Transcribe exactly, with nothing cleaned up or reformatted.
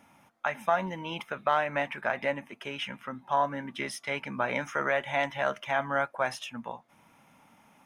I find the need for biometric identification from palm images taken by infrared handheld camera questionable.